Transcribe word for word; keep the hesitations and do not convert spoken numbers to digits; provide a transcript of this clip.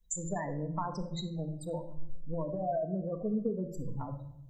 是在研发中心工作，我的那个工作的组合